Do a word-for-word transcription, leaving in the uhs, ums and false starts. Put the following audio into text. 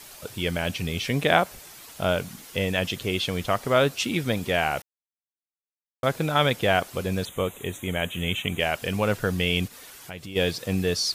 the imagination gap. Uh, in education, we talk about achievement gap, economic gap, but in this book is the imagination gap. And one of her main ideas in this